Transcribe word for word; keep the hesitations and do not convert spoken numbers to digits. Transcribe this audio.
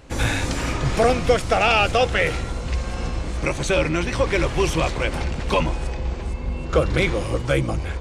Pronto estará a tope. Profesor, nos dijo que lo puso a prueba. ¿Cómo? Conmigo, Damon.